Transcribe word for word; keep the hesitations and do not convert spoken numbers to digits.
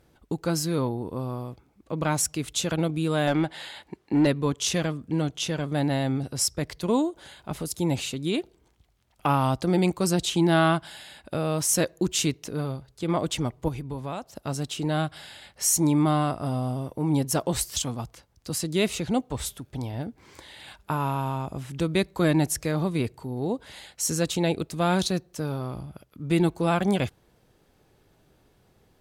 ukazují obrázky v černobílém nebo černočerveném spektru a v odstínech šedi. A to miminko začíná uh, se učit uh, těma očima pohybovat a začíná s nima uh, umět zaostřovat. To se děje všechno postupně a v době kojeneckého věku se začínají utvářet uh, binokulární reflexy.